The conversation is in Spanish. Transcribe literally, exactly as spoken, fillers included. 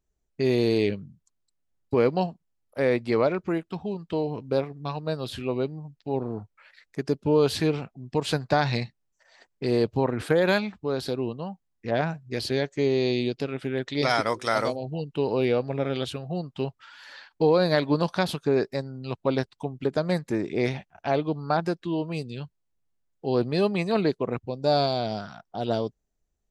eh, podemos eh, llevar el proyecto juntos, ver más o menos si lo vemos por, ¿qué te puedo decir? Un porcentaje eh, por referral puede ser uno, ¿ya? Ya sea que yo te refiero al cliente, Claro, claro. hagamos juntos o llevamos la relación juntos, o en algunos casos que, en los cuales completamente es algo más de tu dominio o de mi dominio le corresponda a la otra.